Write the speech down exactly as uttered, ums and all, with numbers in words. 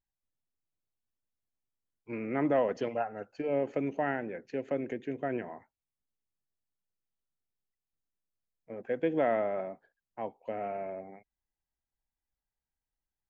Ừ, năm đầu ở trường bạn là chưa phân khoa nhỉ, chưa phân cái chuyên khoa nhỏ. Ừ, thế tức là học à,